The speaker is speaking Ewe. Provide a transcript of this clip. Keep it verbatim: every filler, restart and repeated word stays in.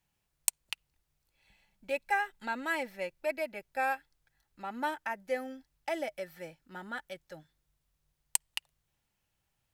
Ɖeka mama eve kpeɖe ɖeka mama ade ŋu ele eve mama etɔ̃.